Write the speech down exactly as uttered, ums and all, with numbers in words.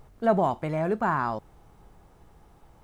เราบอกไปแล้วหรือเปล่า